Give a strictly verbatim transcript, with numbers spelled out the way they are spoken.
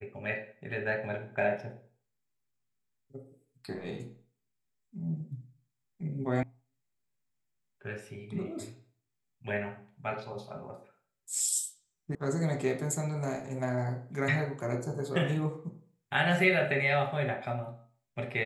de comer y les da de comer cucarachas. Ok. Bueno. Entonces sí. No. Bueno, vas vos, vas vos. Me parece que me quedé pensando en la, en la granja de cucarachas de su amigo. Ah, no, sí, la tenía abajo de la cama. Porque